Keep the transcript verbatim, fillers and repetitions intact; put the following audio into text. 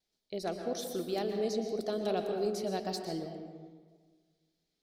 És el curs fluvial més important de la província de Castelló.